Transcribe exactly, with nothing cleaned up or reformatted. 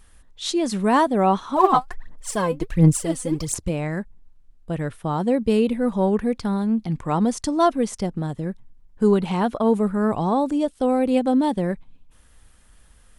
"She is rather a hawk," sighed the princess in despair. But her father bade her hold her tongue and promised to love her stepmother, who would have over her all the authority of a mother.